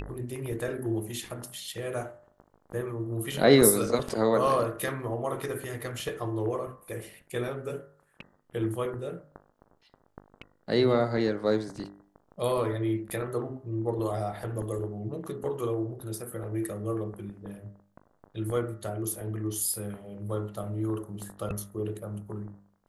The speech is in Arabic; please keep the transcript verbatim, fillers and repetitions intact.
تكون الدنيا تلج ومفيش حد في الشارع، فاهم، ومفيش غير ايوه بس بالظبط هو ال... اه كام عمارة كده فيها كام شقة منورة الكلام ده، الفايب ده. ايوه هي الفايبز دي. اه يعني الكلام ده ممكن برضه احب اجربه. ممكن برضه لو ممكن اسافر امريكا اجرب ال- الفايب بتاع لوس انجلوس، آه، الفايب بتاع نيويورك وتايم سكوير، الكلام ده كله.